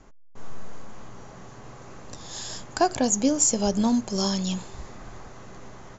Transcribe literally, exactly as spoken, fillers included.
как разбился в одном плане